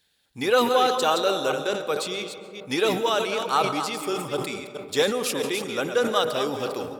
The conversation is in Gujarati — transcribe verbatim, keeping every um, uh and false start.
નિરહુઆ ચાલલ લંડન પછી નિરહુઆની આ બીજી ફિલ્મ હતી જેનું શૂટિંગ લંડનમાં થયું હતું.